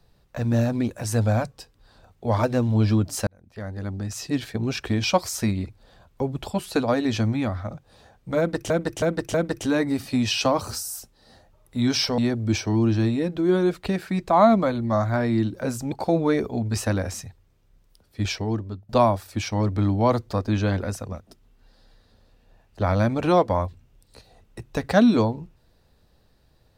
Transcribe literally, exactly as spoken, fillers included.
أمام الأزمات وعدم وجود سند. يعني لما يصير في مشكلة شخصية أو بتخص العائلة جميعها ما بتلاقي بتلاقي في شخص يشعر بشعور جيد ويعرف كيف يتعامل مع هاي الأزمة بقوة وبسلاسة. في شعور بالضعف، في شعور بالورطة تجاه الأزمات. العلامة الرابعة، التكلم